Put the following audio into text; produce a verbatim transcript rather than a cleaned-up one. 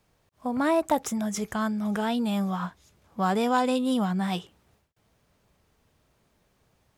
お前たちの時間の概念は我々にはない。